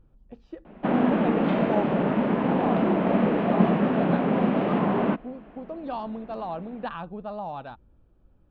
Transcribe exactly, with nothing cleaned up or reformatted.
ไอ้เชี่ยกูกูต้องยอมมึงตลอดมึงด่ากูตลอดอ่ะ